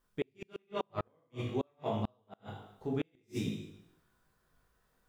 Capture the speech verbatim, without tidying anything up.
পেশীজনিত হাড়ৰ বিষ হোৱাৰ সম্ভাৱনা খুবেই বেছি।